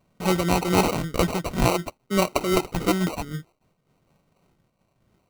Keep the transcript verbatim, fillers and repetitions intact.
his imagination is just held not to representation.